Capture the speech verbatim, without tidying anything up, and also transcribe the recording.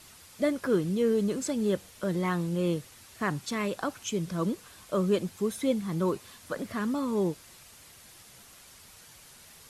Đơn cử như những doanh nghiệp ở làng nghề khảm trai ốc truyền thống ở huyện Phú Xuyên, Hà Nội vẫn khá mơ hồ.